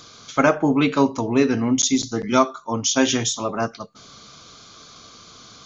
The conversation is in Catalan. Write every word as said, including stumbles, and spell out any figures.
Es farà públic el tauler d'anuncis del lloc on s'haja celebrat la prova.